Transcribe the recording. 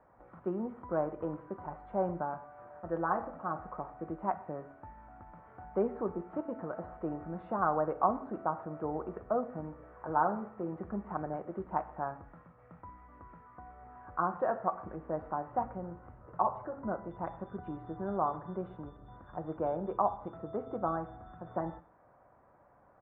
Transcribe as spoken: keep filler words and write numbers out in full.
Steam is sprayed into the test chamber and allowed to pass across the detectors. This would be typical of steam from a shower where the ensuite bathroom door is opened, allowing the steam to contaminate the detector. After approximately thirty-five seconds, the optical smoke detector produces an alarm condition, as again the optics of this device have sent